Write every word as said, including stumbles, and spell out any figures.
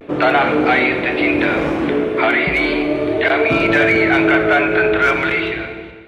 Tanah air tercinta, hari ini kami dari Angkatan Tentera Malaysia